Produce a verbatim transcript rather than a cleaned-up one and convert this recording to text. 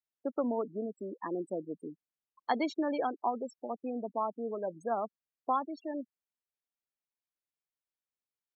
to promote unity and integrity. Additionally, on August fourteenth, the party will observe Partition